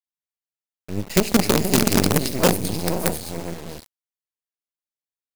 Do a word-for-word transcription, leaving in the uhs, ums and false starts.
Eine technische Entwicklung nicht aufzuhalten.